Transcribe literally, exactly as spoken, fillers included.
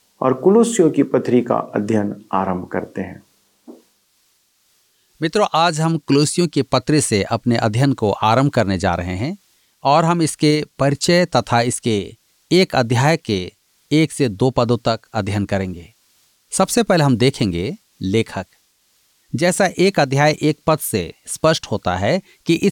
और कुलुस्यों की पत्री का अध्ययन आरंभ करते हैं। मित्रों, आज हम कुलुस्यों की पत्री से अपने अध्ययन को आरंभ करने जा रहे हैं और हम इसके परिचय तथा इसके एक अध्याय के एक से दो पदों तक अध्ययन करेंगे। सबसे पहले हम देखेंगे लेखक। जैसा एक अध्याय एक पद से स्पष्ट होता है कि इस